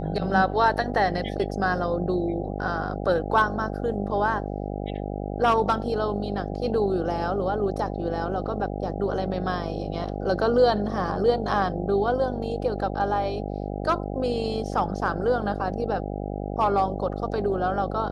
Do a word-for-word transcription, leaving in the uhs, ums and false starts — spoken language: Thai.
ยอมรับว่าตั้งแต่ Netflix มาเราดูอ่าเปิดกว้างมากขึ้น เพราะว่า เราบางทีเรามีหนังที่ดูอยู่แล้ว หรือว่ารู้จักอยู่แล้ว เราก็แบบอยากดูอะไรใหม่ ๆ อย่างเงี้ย เราก็เลื่อนหาเลื่อนอ่านดูว่าเรื่องนี้เกี่ยวกับอะไร ก็มี สองสาม เรื่องนะคะ ที่แบบพอลองกดเข้าไปดูแล้วเราก็